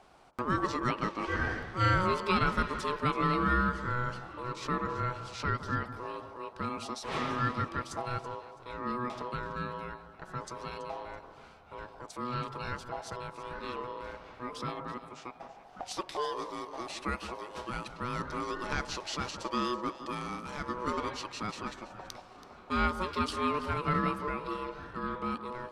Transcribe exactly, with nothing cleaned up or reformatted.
Would you like to do that? Yeah, he's good. I think the team played really well. We're sort of a shelter. We played just over the person level. And we were to play really offensively. That's really the last place I never knew. We're excited about it for sure. It's the key to the, the stretch of the last player to have success today, but uh, haven't really had success recently. Uh, I think yesterday was kind of a rough road game. We were about, you know,